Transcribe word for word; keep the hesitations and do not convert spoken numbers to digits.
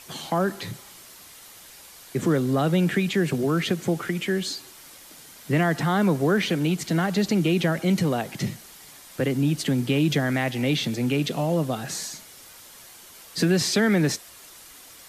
heart, if we're loving creatures, worshipful creatures, then our time of worship needs to not just engage our intellect, but it needs to engage our imaginations, engage all of us. So this sermon, this